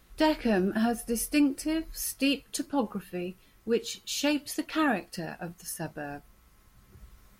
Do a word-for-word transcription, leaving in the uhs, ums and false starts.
Deckham has distinctive, steep topography which shapes the character of the suburb.